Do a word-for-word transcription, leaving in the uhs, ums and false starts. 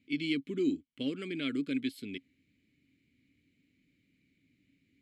ఇది ఎప్పుడూ పౌర్ణమి నాడు కనిపిస్తుంది.